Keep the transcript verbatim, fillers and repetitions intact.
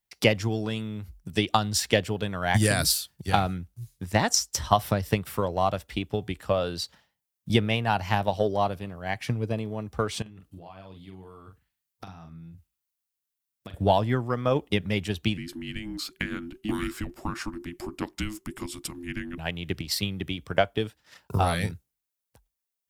scheduling the unscheduled interactions. Yes. Yeah. Um, that's tough, I think, for a lot of people because you may not have a whole lot of interaction with any one person while you're um, like while you're remote. It may just be these meetings, and you may feel pressure to be productive because it's a meeting. I need to be seen to be productive. Right. Um,